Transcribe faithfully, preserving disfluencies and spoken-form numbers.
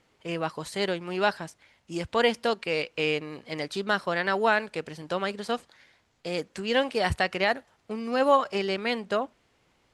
eh, bajo cero y muy bajas. Y es por esto que en, en el chip Majorana One que presentó Microsoft, eh, tuvieron que hasta crear un nuevo elemento